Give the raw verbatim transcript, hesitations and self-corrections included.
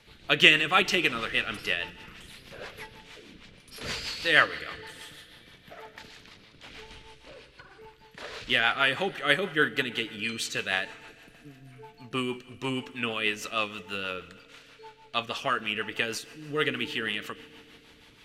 Again, if I take another hit, I'm dead. There we go. Yeah, I hope I hope you're gonna get used to that boop boop noise of the of the heart meter, because we're gonna be hearing it for